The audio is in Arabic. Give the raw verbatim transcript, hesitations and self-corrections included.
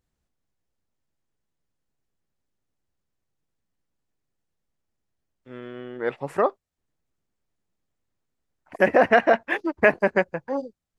مم، الحفرة.